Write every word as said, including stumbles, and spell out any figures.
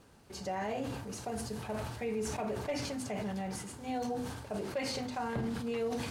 Today, response to pub- previous public questions taken on notice is nil. Public question time, nil.